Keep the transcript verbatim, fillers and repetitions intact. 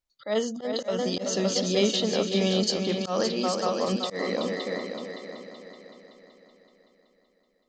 President of the Association of Municipalities of Ontario.